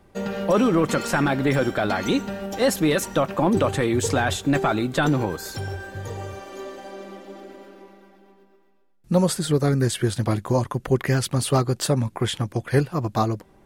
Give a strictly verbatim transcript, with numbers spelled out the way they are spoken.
अरु रोचक सामग्रीहरूका लागि S B S dot come dot A you slash Nepali जानुहोस्। नमस्ते श्रोताबिन्द, एसबीएस नेपालीको अर्को पोडकास्टमा स्वागत छ। म कृष्ण पोखरेल। अब पालो